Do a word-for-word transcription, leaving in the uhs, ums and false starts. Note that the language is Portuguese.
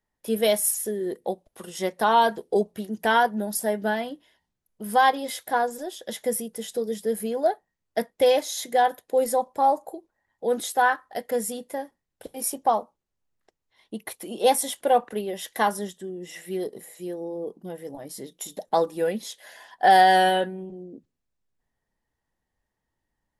tivesse ou projetado ou pintado, não sei bem, várias casas, as casitas todas da vila, até chegar depois ao palco onde está a casita principal. E que t- essas próprias casas dos vil, vil- não é vilões, dos aldeões, ahm,